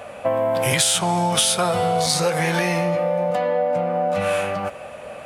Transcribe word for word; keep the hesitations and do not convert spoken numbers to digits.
Ісуса завели